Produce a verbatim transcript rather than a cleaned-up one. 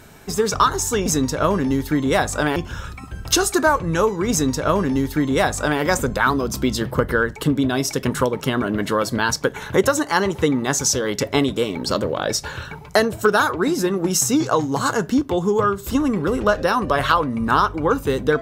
There's honestly reason to own a new three D S. I mean, just about no reason to own a new three D S. I mean, I guess the download speeds are quicker. It can be nice to control the camera in Majora's Mask, but it doesn't add anything necessary to any games otherwise. And for that reason, we see a lot of people who are feeling really let down by how not worth it their